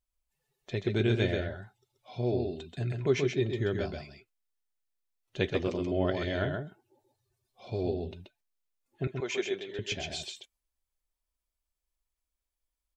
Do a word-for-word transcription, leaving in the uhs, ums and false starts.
Take a bit of air, hold, and push it into your belly. Take a little more air, hold, and push it into your chest.